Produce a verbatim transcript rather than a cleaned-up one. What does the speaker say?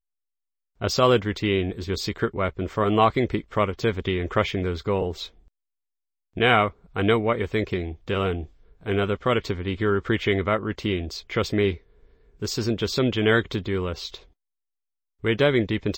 A solid routine is your secret weapon for unlocking peak productivity and crushing those goals. Now, I know what you're thinking, Dylan. Another productivity guru preaching about routines. Trust me, this isn't just some generic to-do list. We're diving deep into